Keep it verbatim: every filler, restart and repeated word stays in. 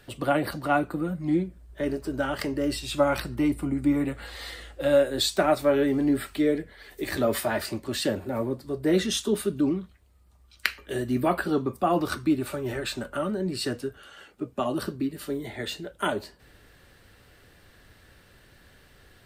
Ons brein gebruiken we nu, heden ten dagen, in deze zwaar gedevalueerde uh, staat waarin we nu verkeerden. Ik geloof vijftien procent. Nou, wat, wat deze stoffen doen, uh, die wakkeren bepaalde gebieden van je hersenen aan en die zetten bepaalde gebieden van je hersenen uit.